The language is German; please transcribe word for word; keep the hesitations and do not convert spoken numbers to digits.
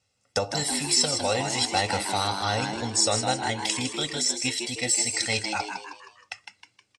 Doppelfüßer rollen sich bei Gefahr ein und sondern ein klebriges, giftiges Sekret ab.